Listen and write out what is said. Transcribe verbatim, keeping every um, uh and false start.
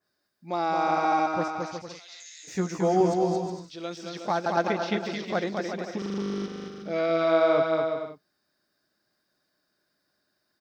uma field goals de lances de quadra efetivos de quarenta e cinco. Uh,